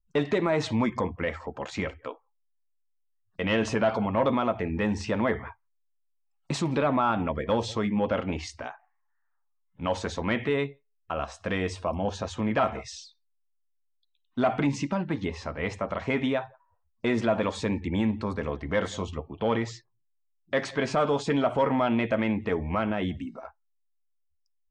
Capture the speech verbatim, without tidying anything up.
El tema es muy complejo, por cierto. En él se da como norma la tendencia nueva. Es un drama novedoso y modernista. No se somete a las tres famosas unidades. La principal belleza de esta tragedia es la de los sentimientos de los diversos locutores, expresados en la forma netamente humana y viva.